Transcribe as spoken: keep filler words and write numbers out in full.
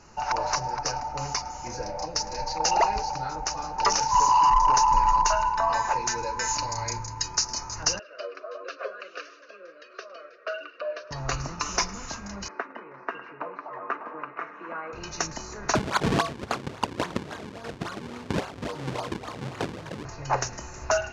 For someone at that point, he's like, oh, that's all it is? Not a problem. Let's go to the court now. Okay, whatever, fine. However, the crime is here in the car. Um, into a much more serious situation when F B I agents searched for